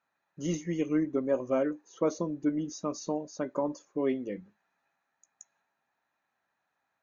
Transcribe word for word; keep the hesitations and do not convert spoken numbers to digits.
dix-huit rue de Merval, soixante-deux mille cinq cent cinquante Foringhem